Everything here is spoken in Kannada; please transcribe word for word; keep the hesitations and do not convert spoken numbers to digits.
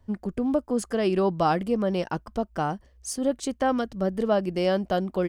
ನನ್ ಕುಟುಂಬಕ್ಕೋಸ್ಕರ ಇರೋ ಬಾಡ್ಗೆ ಮನೆ ಅಕ್ಕಪಕ್ಕ ಸುರಕ್ಷಿತ ಮತ್ ಭದ್ರವಾಗಿದೆ ಅಂತ ಅನ್ಕೊಳ್ತಾ